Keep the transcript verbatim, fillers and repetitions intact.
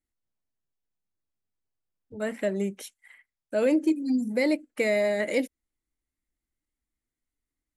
الله يخليكي. طب انتي بالنسبة لك آه، ايه